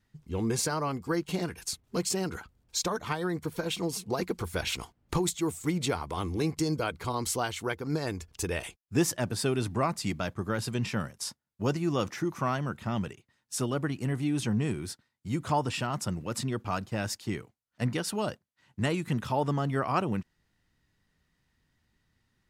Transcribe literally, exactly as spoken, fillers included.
you'll miss out on great candidates like Sandra. Start hiring professionals like a professional. Post your free job on linkedin dot com slash recommend today. This episode is brought to you by Progressive Insurance. Whether you love true crime or comedy, celebrity interviews or news, you call the shots on what's in your podcast queue. And guess what? Now you can call them on your auto insurance.